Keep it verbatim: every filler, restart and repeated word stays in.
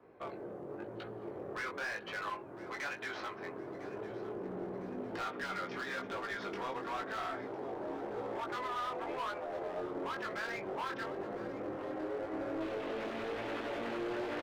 Real bad, General. We gotta do something. Top Gunner, three F Ws at twelve o'clock high. We're coming around for one. Watch him, Benny. Watch him.